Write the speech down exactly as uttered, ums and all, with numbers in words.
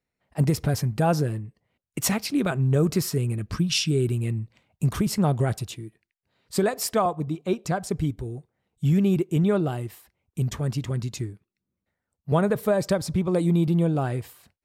and this person doesn't, it's actually about noticing and appreciating and increasing our gratitude. So let's start with the eight types of people you need in your life in twenty twenty-two. One of the first types of people that you need in your life